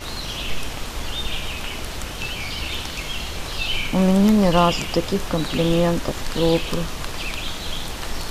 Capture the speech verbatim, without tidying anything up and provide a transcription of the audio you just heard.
У меня ни разу таких комплиментов теплых